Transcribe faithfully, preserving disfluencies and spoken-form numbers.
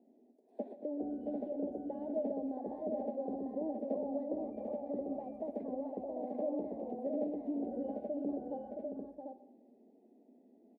Don't even get me started on my ballroom boots. One left, one right, that's how I organize. Let me use up in my cup, in my cup.